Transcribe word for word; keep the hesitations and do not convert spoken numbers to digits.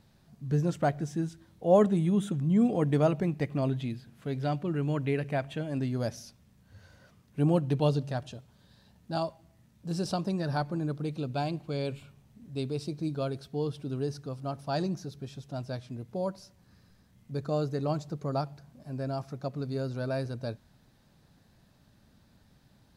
business practices, or the use of new or developing technologies. For example, remote data capture in the U S, remote deposit capture. Now, this is something that happened in a particular bank where they basically got exposed to the risk of not filing suspicious transaction reports because they launched the product and then after a couple of years realized that that